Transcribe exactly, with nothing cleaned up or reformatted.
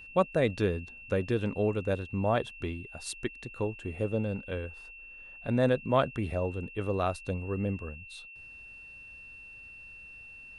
What they did, they did in order that it might be a spectacle to heaven and earth, and that it might be held in everlasting remembrance.